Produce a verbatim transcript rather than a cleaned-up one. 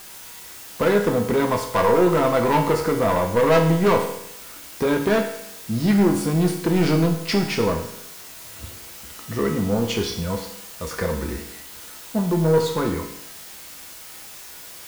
Поэтому прямо с порога она громко сказала: «Воробьев, ты опять явился нестриженным чучелом?» Джонни молча снес оскорбление. Он думал о своем.